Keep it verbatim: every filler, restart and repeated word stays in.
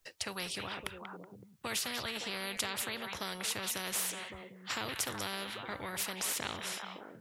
to wake you up. Fortunately here, Geoffrey McClung shows us how to love our orphan self.